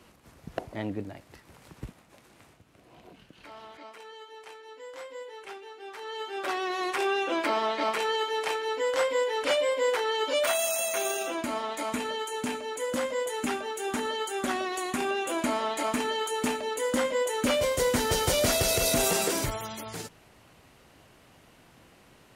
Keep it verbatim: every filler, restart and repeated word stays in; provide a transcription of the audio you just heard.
and good night.